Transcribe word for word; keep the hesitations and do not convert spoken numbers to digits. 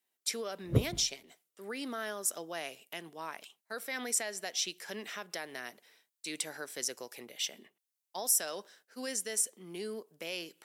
to a mansion three miles away, and why? Her family says that she couldn't have done that due to her physical condition. Also, who is this new bae